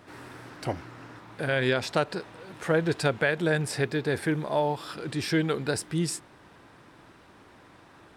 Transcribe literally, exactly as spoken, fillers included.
Tom. Äh, ja, statt Predator Badlands hätte der Film auch Die Schöne und das Biest